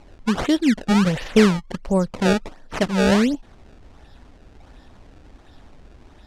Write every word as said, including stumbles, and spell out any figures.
We shouldn't undershoot the portrait, shall we?